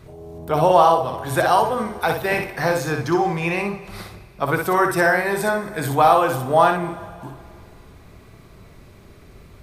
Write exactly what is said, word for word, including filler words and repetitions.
The whole album, because the album, I think, has a dual meaning of authoritarianism as well as one